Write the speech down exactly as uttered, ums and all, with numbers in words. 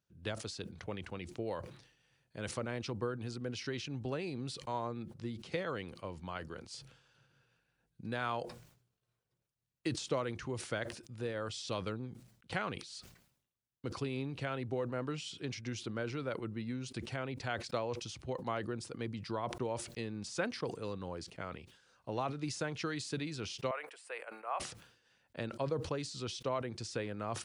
deficit in twenty twenty-four, and a financial burden his administration blames on the caring of migrants. Now, it's starting to affect their southern counties. McLean County board members introduced a measure that would be used to county tax dollars to support migrants that may be dropped off in central Illinois County. A lot of these sanctuary cities are starting to say enough, and other places are starting to say enough